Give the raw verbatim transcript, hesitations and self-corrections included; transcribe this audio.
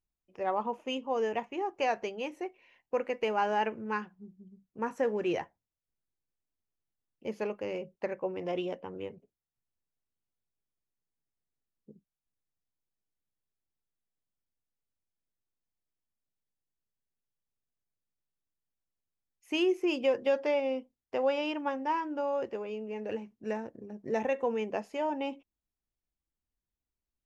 trabajo fijo o de hora fija, quédate en ese porque te va a dar más, más seguridad. Eso es lo que te recomendaría también. Sí, sí, yo, yo te, te voy a ir mandando, te voy enviando las, la- la- las recomendaciones.